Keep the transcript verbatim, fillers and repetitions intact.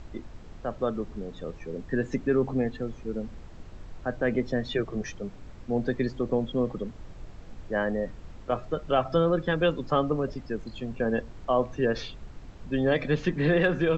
kitaplar da okumaya çalışıyorum. Klasikleri okumaya çalışıyorum. Hatta geçen şey okumuştum. Monte Cristo Kontu'nu okudum. Yani rafta, raftan alırken biraz utandım açıkçası. Çünkü hani altı yaş dünya klasikleri yazıyor.